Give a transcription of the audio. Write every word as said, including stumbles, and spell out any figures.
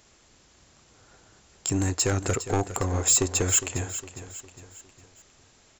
кинотеатр окко во все тяжкие